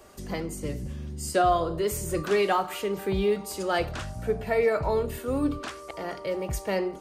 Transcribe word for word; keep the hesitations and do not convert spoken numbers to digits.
expensive. So this is a great option for you to like prepare your own food and expend